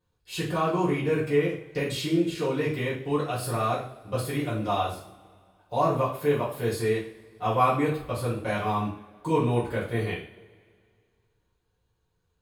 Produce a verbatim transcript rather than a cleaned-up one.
Chicago reader کے ٹیڈ شین شعلے کے پر اسرار بصری انداز اور وقفے وقفے سے عوامیت پسند پیغام کو نوٹ کرتے ہیں۔